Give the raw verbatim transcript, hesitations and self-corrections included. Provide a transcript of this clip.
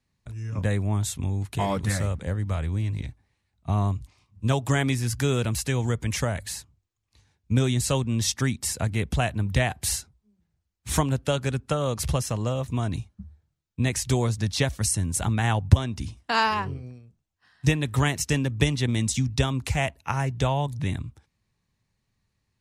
Yep. Day one, Smooth. Kid, All what's day. up? Everybody, we in here. Um, no Grammys is good. I'm still ripping tracks. Million sold in the streets. I get platinum daps. From the thug of the thugs, plus I love money. Next door is the Jeffersons. I'm Al Bundy. Ah. Mm. Then the Grants, then the Benjamins. You dumb cat, I dogged them.